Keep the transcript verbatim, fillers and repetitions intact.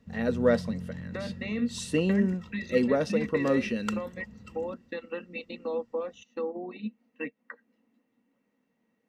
as wrestling fans, seen a wrestling promotion from its more general meaning of a showy trick.